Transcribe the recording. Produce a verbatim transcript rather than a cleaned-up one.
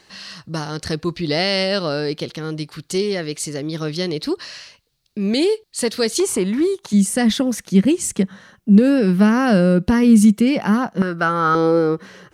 bah, très populaire euh, et quelqu'un d'écouté avec ses amis reviennent et tout. Mais cette fois-ci, c'est lui qui, sachant ce qu'il risque, ne va euh, pas hésiter à euh, ben,